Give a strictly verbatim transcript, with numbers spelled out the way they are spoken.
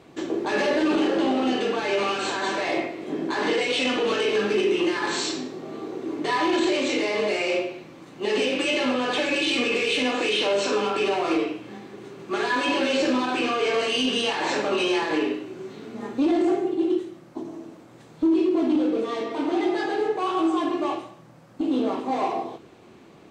Agad na magtungo ng Dubai ang mga suspect at direksyon na bumalik ng Pilipinas. Dahil sa insidente, nag-ipit ang mga Turkish immigration officials sa mga Pinoy. Marami tuloy sa mga Pinoy ang naiihiya sa pangyayari. Hindi ko dinideny. Pag may nagtatanong po, ang sabi ko, hindi ako.